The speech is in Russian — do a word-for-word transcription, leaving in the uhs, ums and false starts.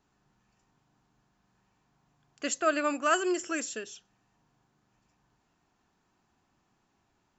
ты что левым глазом не слышишь